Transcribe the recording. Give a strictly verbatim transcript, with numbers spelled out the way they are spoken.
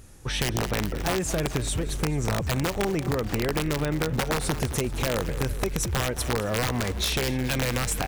shave November. I decided to switch things up and not only grow a beard in November, but also to take care of it. The thickest parts were around my chin and my mustache.